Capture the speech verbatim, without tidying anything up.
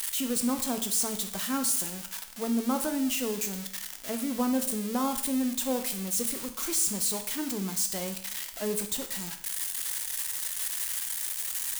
She was not out of sight of the house, though, when the mother and children, every one of them laughing and talking as if it were Christmas or Candlemas Day, overtook her.